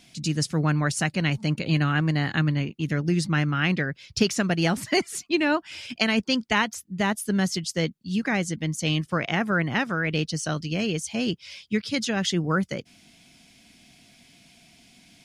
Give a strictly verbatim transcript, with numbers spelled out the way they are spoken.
to do this for one more second, I think, you know, I'm going to, I'm going to either lose my mind or take somebody else's, you know? And I think that's, that's the message that you guys have been saying forever and ever at H S L D A is, hey, your kids are actually worth it.